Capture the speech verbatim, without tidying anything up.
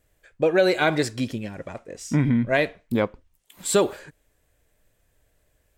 But really, I'm just geeking out about this, mm-hmm. right? Yep. So